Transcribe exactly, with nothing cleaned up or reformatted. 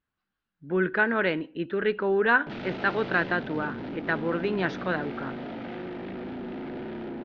Vulcanoren iturriko ura ez dago tratatua eta burdin asko dauka.